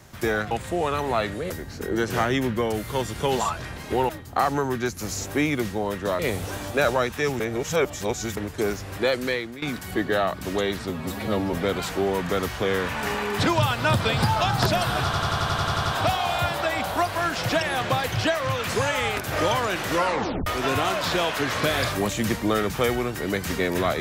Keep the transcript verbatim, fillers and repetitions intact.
there before, and I'm like, man, that's how he would go coast to coast. One, I remember just the speed of going dry. Man, that right there was so system because that made me figure out the ways to become a better scorer, a better player. Two on nothing, unselfish. Oh, and the reverse jam by Gerald Green. Goran drove with an unselfish pass. Once you get to learn to play with him, it makes the game a lot easier.